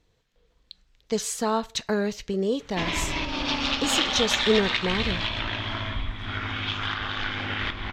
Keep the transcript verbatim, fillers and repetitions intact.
The soft earth beneath us isn't just inert matter.